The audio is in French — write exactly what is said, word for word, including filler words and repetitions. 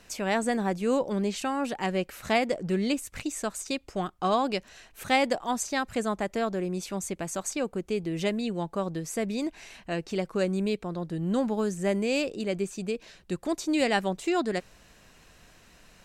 Sur AirZen Radio, on échange avec Fred de l'esprit sorcier point org. Fred, ancien présentateur de l'émission C'est pas sorcier, aux côtés de Jamy ou encore de Sabine, euh, qu'il a co-animé pendant de nombreuses années. Il a décidé de continuer à l'aventure de la...